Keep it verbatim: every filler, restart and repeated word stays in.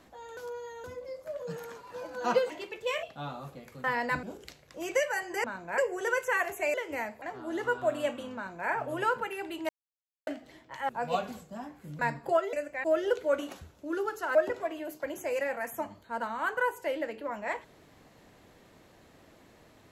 இது வந்து உலுவச்சாறு செய்யலுங்க. உலுவ பொடி அப்படிம்பாங்க. உலுவ பொடி அப்படிங்க கொள்ளு பொடி, உலுவச்சாறு கொள்ளு பொடி யூஸ் பண்ணி செய்யற ரசம். அது ஆந்திரா ஸ்டைல்ல வைக்குவாங்க.